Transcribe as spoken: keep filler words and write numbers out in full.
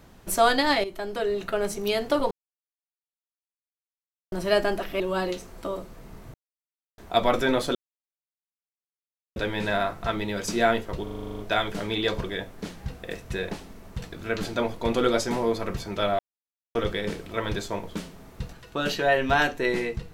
Zona y tanto el conocimiento como conocer a tantos lugares, todo. Aparte no solo también a, a mi universidad, a mi facultad, a mi familia, porque este, representamos, con todo lo que hacemos vamos a representar a todo lo que realmente somos. Poder llevar el mate,